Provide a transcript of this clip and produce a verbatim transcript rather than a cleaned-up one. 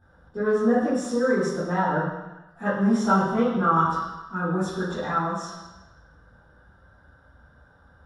"There is nothing serious the matter. At least I think not," I whispered to Alice.